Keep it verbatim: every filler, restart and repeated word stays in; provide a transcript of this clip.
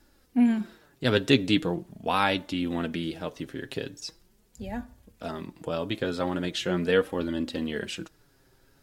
Mm-hmm. Yeah, but dig deeper. Why do you want to be healthy for your kids? Yeah. Um, well, because I want to make sure I'm there for them in ten years.